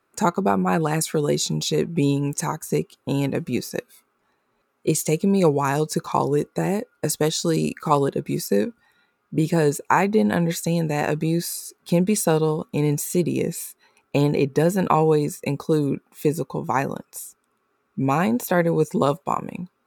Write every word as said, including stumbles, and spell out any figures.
talk about my last relationship being toxic and abusive. It's taken me a while to call it that, especially call it abusive, because I didn't understand that abuse can be subtle and insidious, and it doesn't always include physical violence. Mine started with love bombing.